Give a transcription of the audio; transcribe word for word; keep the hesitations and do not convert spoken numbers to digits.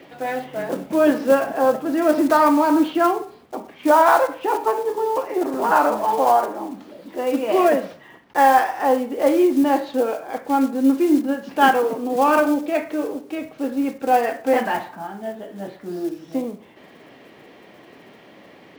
Depois, uh, depois eu assim estava lá no chão, a puxar, a puxar para a minha mão e rolar ao órgão. Depois, uh, aí nessa, quando no fim de estar no órgão, o que é que, o que, é que fazia para... para... É das canas, das cruzes. Sim.